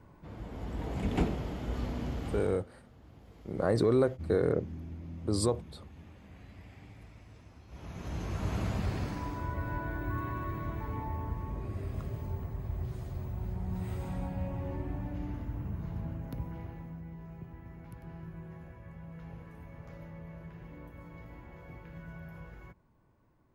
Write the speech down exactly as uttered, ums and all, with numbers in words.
آه، عايز اقول لك آه، بالظبط.